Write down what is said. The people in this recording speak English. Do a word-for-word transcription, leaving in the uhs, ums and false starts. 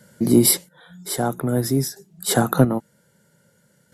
Welsh Sharknoise is Sharkano.